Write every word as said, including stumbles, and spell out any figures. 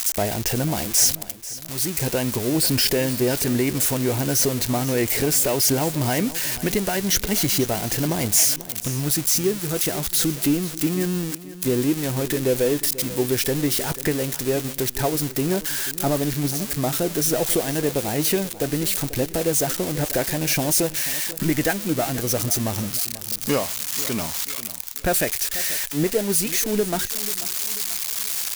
bei Antenne Mainz. Musik hat einen großen Stellenwert im Leben von Johannes und Manuel Christ aus Laubenheim. Mit den beiden spreche ich hier bei Antenne Mainz. Und Musizieren gehört ja auch zu den Dingen, wir leben ja heute in der Welt, die, wo wir ständig abgelenkt werden durch tausend Dinge. Aber wenn ich Musik mache, das ist auch so einer der Bereiche, da bin ich komplett bei der Sache und habe gar keine Chance, mir Gedanken über andere Sachen zu machen. Ja, genau. Perfekt. Mit der Musikschule macht